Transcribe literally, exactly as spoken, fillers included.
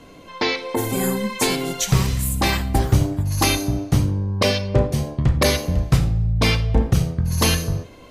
film t v tracks dot com